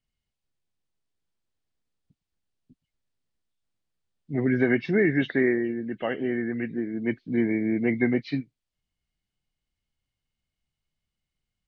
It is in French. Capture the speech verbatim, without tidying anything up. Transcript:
Mais vous les avez tués, juste les, les, pari- les, les, mé- les, mé- les- les mecs de médecine.